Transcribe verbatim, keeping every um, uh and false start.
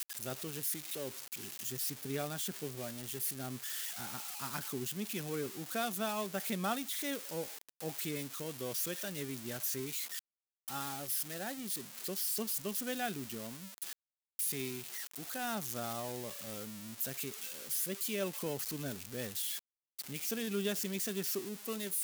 za to, že si, to, že si prijal naše pozvanie, že si nám, a, a, a ako už Miky hovoril, ukázal také maličké o, okienko do sveta nevidiacich a sme radi, že dosť, dosť, dosť veľa ľuďom si ukázal um, také svetielko v tuneli, vieš. Niektorí ľudia si myslia, že sú úplne v